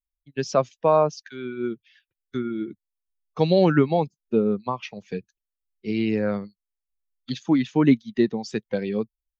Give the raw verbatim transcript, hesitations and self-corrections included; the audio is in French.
Ils ne savent pas ce que que comment le monde, heu, marche en fait et heu, il faut il faut les guider dans cette période.